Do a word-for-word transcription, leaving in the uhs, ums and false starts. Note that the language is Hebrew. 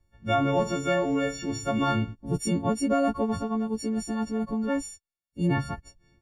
והמרוץ הזה הוא איזשהו סמן. רוצים עוד סיבה לעקוב אחר המרוצים לסנאט ולקונגרס? הנה אחת.